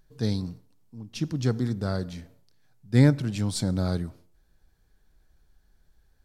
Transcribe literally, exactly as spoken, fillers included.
tem um tipo de habilidade dentro de um cenário